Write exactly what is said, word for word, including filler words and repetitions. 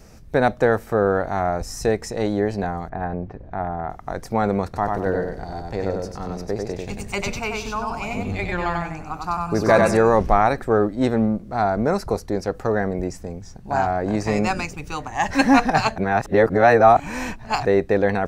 Been up there for uh, six, eight years now, and uh, it's one of the most popular uh, payloads on the space station. It's educational and you're learning autonomous. We've got zero robotics, where even uh, middle school students are programming these things. Wow, uh, using okay, that makes me feel bad. They, they learn how to